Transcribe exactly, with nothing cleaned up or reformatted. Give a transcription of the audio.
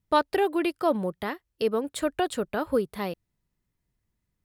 ପତ୍ରଗୁଡ଼ିକ ମୋଟା ଏବଂ ଛୋଟ ଛୋଟ ହୋଇଥାଏ ।